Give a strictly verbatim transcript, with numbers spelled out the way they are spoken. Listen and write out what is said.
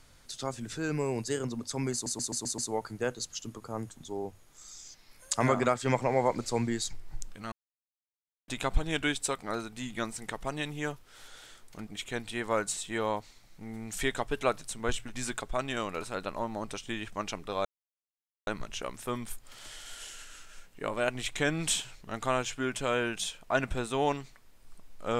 total viele Filme und Serien so mit Zombies, so, so, so, so, so Walking Dead ist bestimmt bekannt und so. Haben ja. wir gedacht, wir machen auch mal was mit Zombies. Genau. Die Kampagne durchzocken, also die ganzen Kampagnen hier. Und ich kennt jeweils hier mh, vier Kapitel hat zum Beispiel diese Kampagne und das ist halt dann auch immer unterschiedlich, manche haben drei, manche haben fünf. Ja, wer das nicht kennt, man kann das spielt halt eine Person. Äh,